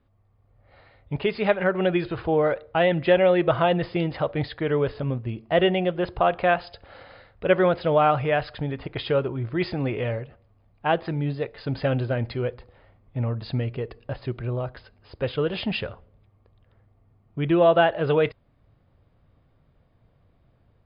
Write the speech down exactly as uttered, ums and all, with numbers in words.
In case you haven't heard one of these before, I am generally behind the scenes helping Scooter with some of the editing of this podcast, but every once in a while he asks me to take a show that we've recently aired, add some music, some sound design to it, in order to make it a Super Deluxe Special Edition show. We do all that as a way to